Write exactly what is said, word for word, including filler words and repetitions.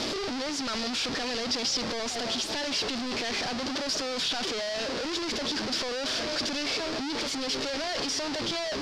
My z mamą szukamy najczęściej po takich starych śpiewnikach, albo po prostu w szafie różnych takich utworów, których nikt nie śpiewa i są takie